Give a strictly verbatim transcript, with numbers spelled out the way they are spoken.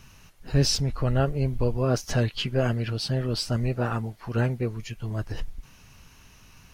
حس می کنم این بابا از ترکیب امیرحسین رستمی و عمو پورنگ به وجود اومده.